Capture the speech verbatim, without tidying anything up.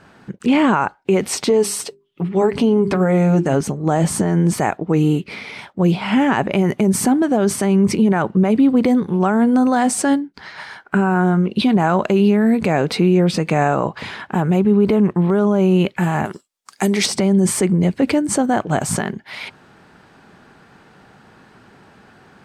yeah, it's just working through those lessons that we we have. And, and some of those things, you know, maybe we didn't learn the lesson, um, you know, a year ago, two years ago. Uh, maybe we didn't really uh, understand the significance of that lesson.